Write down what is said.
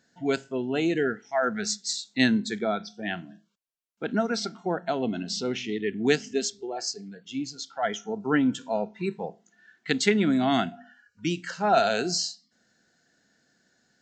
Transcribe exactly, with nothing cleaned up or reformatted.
with the later harvests into God's family. But notice a core element associated with this blessing that Jesus Christ will bring to all people. Continuing on, because